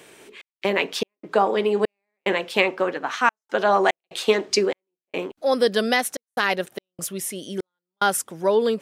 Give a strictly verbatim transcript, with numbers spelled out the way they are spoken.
and I can't go anywhere and I can't go to the hospital. Like, I can't do anything. On the domestic side of things, we see Elon Musk rolling